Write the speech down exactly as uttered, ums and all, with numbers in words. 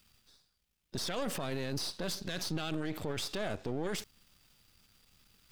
The seller finance, that's, that's non-recourse debt. The worst